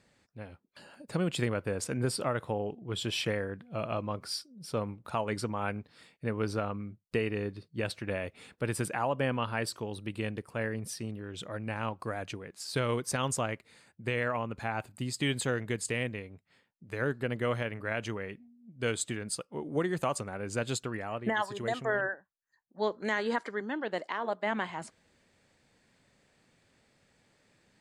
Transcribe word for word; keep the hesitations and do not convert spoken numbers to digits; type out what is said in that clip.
No. Tell me what you think about this. And this article was just shared uh, amongst some colleagues of mine, and it was um, dated yesterday. But it says Alabama high schools begin declaring seniors are now graduates. So it sounds like they're on the path. If these students are in good standing, they're going to go ahead and graduate those students. What are your thoughts on that? Is that just the reality now, of the situation? Remember, well, now you have to remember that Alabama has